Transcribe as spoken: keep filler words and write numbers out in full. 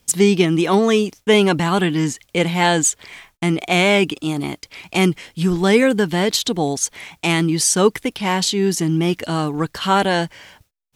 It's vegan. The only thing about it is it has an egg in it. And you layer the vegetables and you soak the cashews and make a ricotta